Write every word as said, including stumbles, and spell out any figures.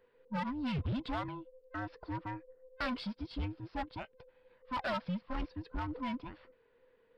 What are you, Jamie? asked Clover, anxious to change the subject, for Elsie's voice was grown plaintive.